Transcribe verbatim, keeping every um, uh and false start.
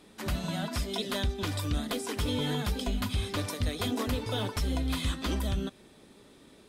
Kila mtu na riziki yake, nataka yangu nipate muda na